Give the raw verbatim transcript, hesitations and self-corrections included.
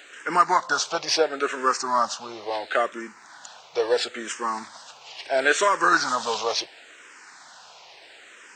In my book, there's fifty-seven different restaurants we've um, copied the recipes from, and it's our version of those recipes.